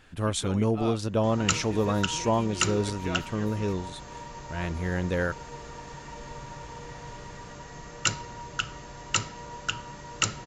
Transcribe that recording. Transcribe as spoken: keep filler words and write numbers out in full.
Torso noble as the dawn and shoulder lines strong as those of the eternal hills ran here and there.